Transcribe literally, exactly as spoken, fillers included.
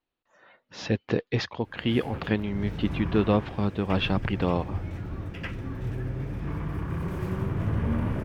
Cette escroquerie entraîne une multitude d'offres de rachat à prix d'or.